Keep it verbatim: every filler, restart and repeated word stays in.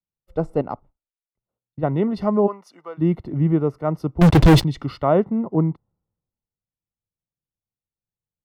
das denn ab? Ja, nämlich haben wir uns überlegt, wie wir das Ganze punktetechnisch gestalten und